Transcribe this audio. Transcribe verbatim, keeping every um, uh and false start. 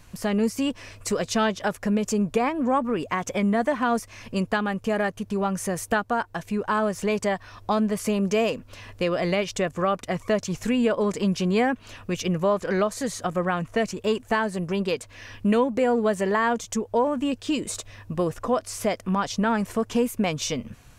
Sanusi to a charge of committing gang robbery at another house in Taman Tiara Titiwangsa, Stapa a few hours later on the same day. They were alleged to have robbed a thirty-three-year-old engineer, which involved losses of around thirty-eight thousand ringgit. No bail was allowed to all the accused. Both courts set March ninth for case mention.